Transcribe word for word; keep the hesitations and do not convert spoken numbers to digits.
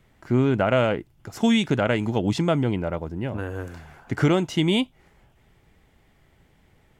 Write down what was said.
그 나라 소위 그 나라 인구가 오십만 명인 나라거든요. 네. 근데 그런 팀이